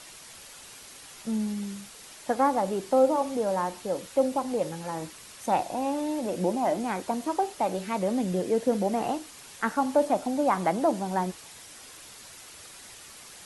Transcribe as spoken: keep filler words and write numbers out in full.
Ừm, thật ra là vì tôi với ông đều là kiểu chung quan điểm rằng là sẽ để bố mẹ ở nhà chăm sóc ấy, tại vì hai đứa mình đều yêu thương bố mẹ ấy. À không, tôi sẽ không có dám đánh đồng rằng là